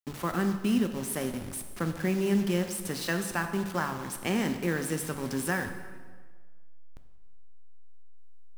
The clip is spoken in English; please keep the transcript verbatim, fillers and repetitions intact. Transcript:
for unbeatable savings, from premium gifts to show-stopping flowers and irresistible dessert.